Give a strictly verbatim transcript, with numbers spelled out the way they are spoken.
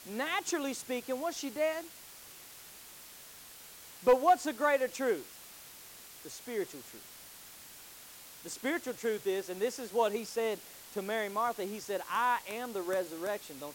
Naturally speaking, was she dead? But what's the greater truth? The spiritual truth. The spiritual truth is, and this is what He said to Mary and Martha, He said, I am the resurrection. Don't